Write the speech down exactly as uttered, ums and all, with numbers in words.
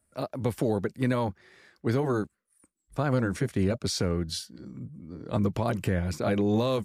uh, before, but, you know, with over five hundred fifty episodes on the podcast, I love